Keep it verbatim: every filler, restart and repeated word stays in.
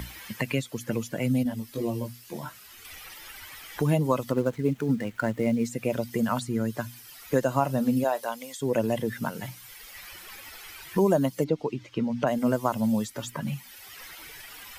että keskustelusta ei meinannut tulla loppua. Puheenvuorot olivat hyvin tunteikkaita ja niissä kerrottiin asioita, joita harvemmin jaetaan niin suurelle ryhmälle. Luulen, että joku itki, mutta en ole varma muistostani.